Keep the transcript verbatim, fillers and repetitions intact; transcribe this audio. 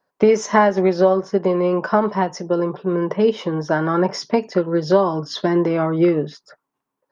This has resulted in incompatible implementations and unexpected results when they are used.